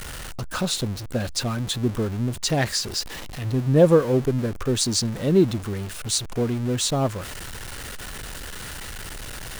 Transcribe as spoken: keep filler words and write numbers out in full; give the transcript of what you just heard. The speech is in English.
accustomed at that time to the burden of taxes, and had never opened their purses in any degree for supporting their sovereign.